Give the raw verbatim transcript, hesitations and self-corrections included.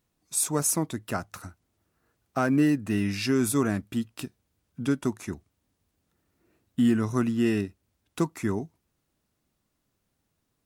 soixante-quatre. Année des Jeux olympiques de Tokyo. Il reliait Tokyo,